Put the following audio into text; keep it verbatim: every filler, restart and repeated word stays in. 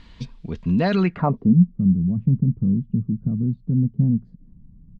with Natalie Compton from the Washington Post, who covers the mechanics